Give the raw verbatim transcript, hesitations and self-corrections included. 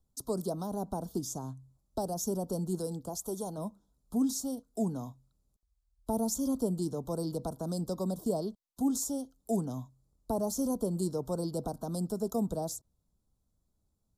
Por llamar a Parcisa. Para ser atendido en castellano, pulse uno. Para ser atendido por el departamento comercial, pulse uno. Para ser atendido por el departamento de compras,